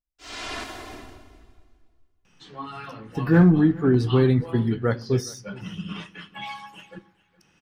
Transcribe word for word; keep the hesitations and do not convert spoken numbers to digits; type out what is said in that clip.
The Grim Reaper is waiting for you, Reckless.